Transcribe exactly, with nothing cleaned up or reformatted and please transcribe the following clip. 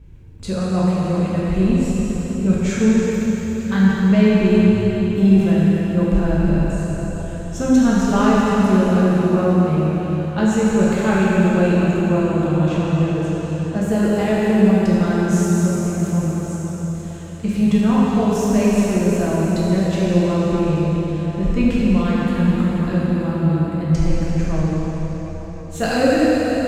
to unlock your inner peace, your truth, and maybe even your purpose. Sometimes life can feel overwhelming, as if we're carrying the weight of the world on our shoulders, as though everyone demands something from us. If you do not hold space for yourself to nurture your well-being, the thinking mind can become overwhelming and take control. So over